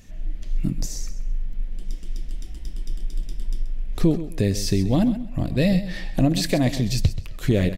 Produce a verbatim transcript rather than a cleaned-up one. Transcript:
Oops. Cool, there's C one right there, and I'm just going to actually just create